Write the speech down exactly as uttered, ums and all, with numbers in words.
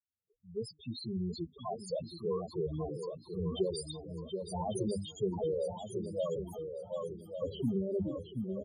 This piece of music concept for us just, just as an extreme, as an humanity,